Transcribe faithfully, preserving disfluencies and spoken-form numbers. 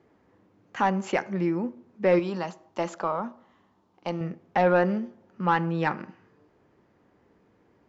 Tan Siak Liew, Barry Desker, and Aaron Maniam.